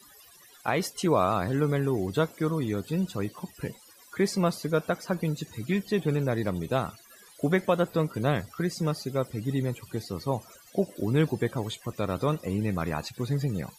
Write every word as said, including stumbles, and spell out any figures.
아이스티와 헬로멜로 오작교로 이어진 저희 커플. 크리스마스가 딱 사귄 지 백 일째 되는 날이랍니다. 고백받았던 그날 크리스마스가 백 일이면 좋겠어서 꼭 오늘 고백하고 싶었다라던 애인의 말이 아직도 생생해요.